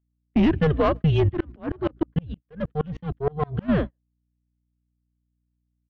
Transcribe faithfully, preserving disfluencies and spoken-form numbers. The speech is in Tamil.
தேர்தல் வாக்கு இயந்திரம் பாதுகாப்புக்கு இத்தனை போலீஸா போவாங்க?